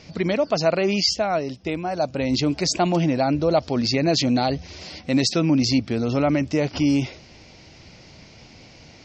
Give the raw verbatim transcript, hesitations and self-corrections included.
Primero, pasar revista del tema de la prevención que estamos generando la Policía Nacional en estos municipios, no solamente aquí